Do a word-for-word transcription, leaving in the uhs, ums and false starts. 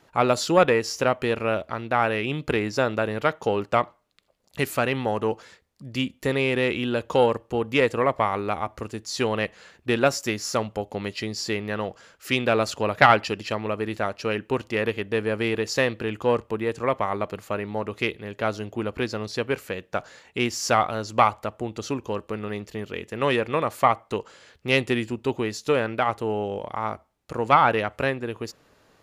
alla sua destra per andare in presa, andare in raccolta e fare in modo di tenere il corpo dietro la palla a protezione della stessa, un po' come ci insegnano fin dalla scuola calcio, diciamo la verità, cioè il portiere che deve avere sempre il corpo dietro la palla per fare in modo che nel caso in cui la presa non sia perfetta essa eh, sbatta appunto sul corpo e non entri in rete. Neuer non ha fatto niente di tutto questo, è andato a provare a prendere questa